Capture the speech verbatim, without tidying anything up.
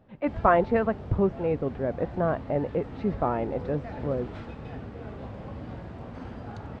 It's fine. She has like post-nasal drip. It's not, and it. She's fine. It just was.